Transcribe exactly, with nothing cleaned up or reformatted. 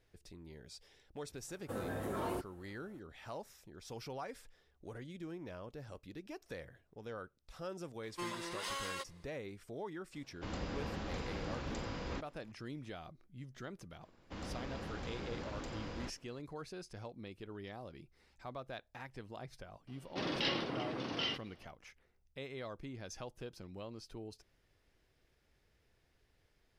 fifteen years. More specifically, your career, your health, your social life. What are you doing now to help you to get there? Well, there are tons of ways for you to start preparing today for your future with A A R P. What about that dream job you've dreamt about? Sign up for A A R P reskilling courses to help make it a reality. How about that active lifestyle you've always dreamed about from the couch? A A R P has health tips and wellness tools